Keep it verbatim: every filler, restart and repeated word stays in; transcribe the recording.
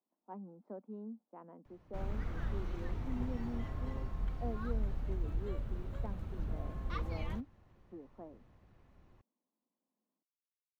欢迎收听迦南之声，我是刘应月牧师。二月十五日与上帝的使人智慧。